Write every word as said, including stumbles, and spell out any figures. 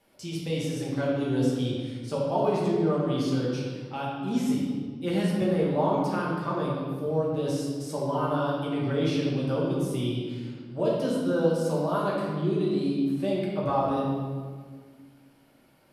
T-space is incredibly risky, so always do your own research. Uh, easy. It has been a long time coming for this Solana integration with OpenSea. What does the Solana community think about it